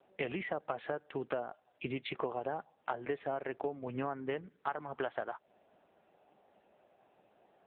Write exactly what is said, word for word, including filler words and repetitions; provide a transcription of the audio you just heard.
Eliza pasatuta iritsiko gara Alde Zaharreko muinoan den Arma plazara.